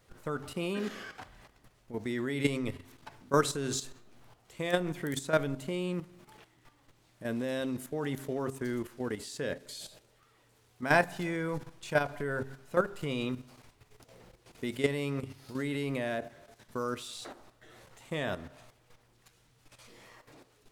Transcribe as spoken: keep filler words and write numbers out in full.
thirteen. We'll be reading verses ten through seventeen, and then forty-four through forty-six. Matthew chapter thirteen, beginning reading at verse ten.